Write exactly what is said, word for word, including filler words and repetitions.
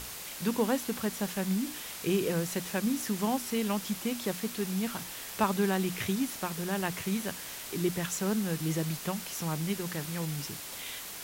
Donc on reste près de sa famille et euh, cette famille souvent c'est l'entité qui a fait tenir par-delà les crises, par-delà la crise, les personnes, les habitants qui sont amenés donc à venir au musée.